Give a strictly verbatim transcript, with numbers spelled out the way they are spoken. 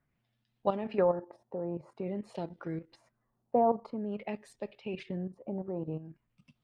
One of York's three student subgroups failed to meet expectations in reading.